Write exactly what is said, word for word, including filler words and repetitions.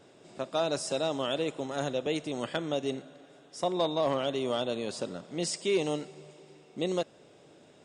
فقال: السلام عليكم أهل بيت محمد صلى الله عليه وعلى آله وسلم، مسكين من